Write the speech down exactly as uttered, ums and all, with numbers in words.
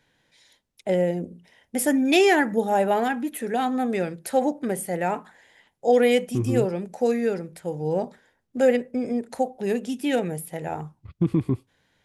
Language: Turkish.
Ee, Mesela ne yer bu hayvanlar bir türlü anlamıyorum. Tavuk mesela oraya Hı hı. didiyorum, koyuyorum tavuğu. Böyle ı, ı, kokluyor gidiyor mesela.